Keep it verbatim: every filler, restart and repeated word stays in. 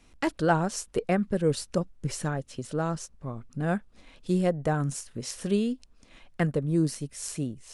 At last the emperor stopped beside his last partner. He had danced with three, and the music ceased.